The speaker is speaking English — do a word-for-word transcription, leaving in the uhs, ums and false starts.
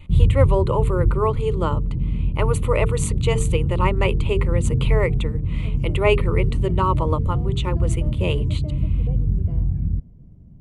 He driveled over a girl he loved, and was forever suggesting that I might take her as a character and drag her into the novel upon which I was engaged.